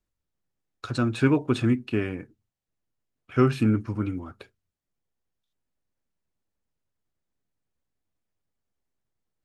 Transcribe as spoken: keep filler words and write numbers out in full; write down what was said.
가장 즐겁고 재밌게 배울 수 있는 부분인 것 같아요.